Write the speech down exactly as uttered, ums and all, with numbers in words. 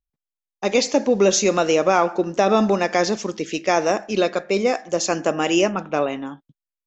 Aquesta població medieval comptava amb una casa fortificada i la capella de Santa Maria Magdalena.